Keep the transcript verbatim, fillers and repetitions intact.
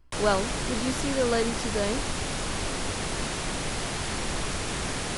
Well, did you see the lady today?